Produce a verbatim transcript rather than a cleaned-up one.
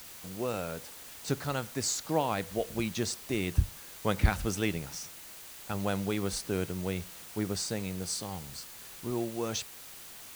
word to kind of describe what we just did when Kath was leading us and when we were stood and we, we were singing the songs. We were worshiping.